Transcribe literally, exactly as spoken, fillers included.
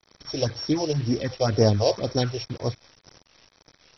Konstellationen wie etwa der nordatlantischen Ost